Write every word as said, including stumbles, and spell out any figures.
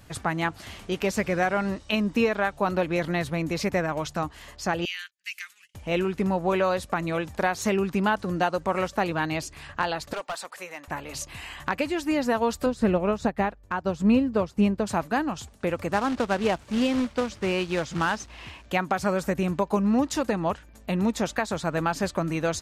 España y que se quedaron en tierra cuando el viernes veintisiete de agosto salía de Kabul el último vuelo español tras el ultimátum dado por los talibanes a las tropas occidentales. Aquellos días de agosto se logró sacar a dos mil doscientos afganos, pero quedaban todavía cientos de ellos más que han pasado este tiempo con mucho temor, en muchos casos además escondidos